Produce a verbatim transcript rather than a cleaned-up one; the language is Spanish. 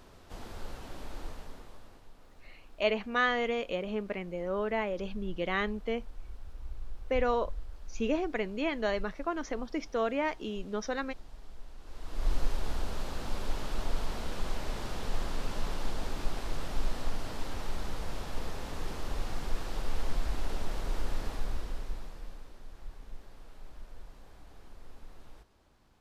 Eres madre, eres emprendedora, eres migrante, pero sigues emprendiendo. Además que conocemos tu historia y no solamente...